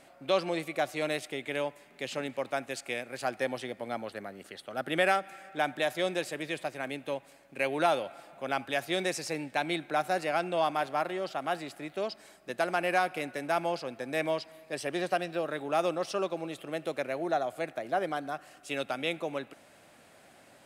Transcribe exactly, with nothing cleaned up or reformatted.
dos modificaciones que creo que son importantes que resaltemos y que pongamos de manifiesto. La primera, la ampliación del servicio de estacionamiento regulado, con la ampliación de sesenta mil plazas, llegando a más barrios, a más distritos, de tal manera que entendamos o entendemos el servicio de estacionamiento regulado no solo como un instrumento que regula la oferta y la demanda, sino también como el